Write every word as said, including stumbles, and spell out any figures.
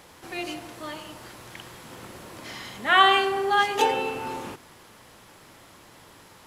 Pretty plain. And I like